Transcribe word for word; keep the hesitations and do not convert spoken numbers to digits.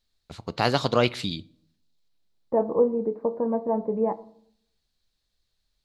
فكنت عايز اخد رايك فيه. طب قولي، بتفكر مثلا تبيع